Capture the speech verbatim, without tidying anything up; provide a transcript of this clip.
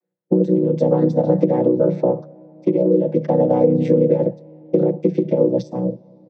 Uns minuts abans de retirar-ho del foc, tireu-hi la picada d'all i julivert i rectifiqueu de sal.